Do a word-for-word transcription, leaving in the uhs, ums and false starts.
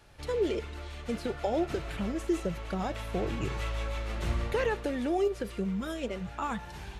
Come live into all the promises of God for you. Gird up the loins of your mind and heart